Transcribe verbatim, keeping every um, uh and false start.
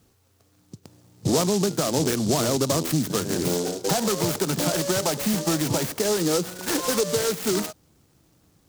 Ronald McDonald and wild about cheeseburgers. Hamburger's gonna try to grab our cheeseburgers by scaring us in a bear suit.